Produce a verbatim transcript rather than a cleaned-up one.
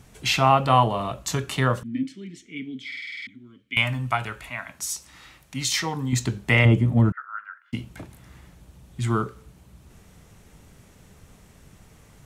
Shah Dala took care of mentally disabled who were abandoned by their parents. These children used to beg in order to earn their keep. These were